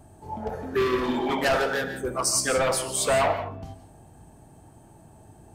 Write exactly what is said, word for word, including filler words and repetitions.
nomeadamente a Nossa Senhora da Assunção,